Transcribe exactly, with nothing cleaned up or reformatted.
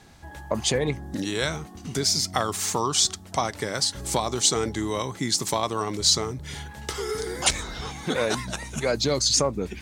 I'm Cheney. Yeah, this is our first podcast, father-son duo. He's the father, I'm the son. Yeah, you got jokes or something.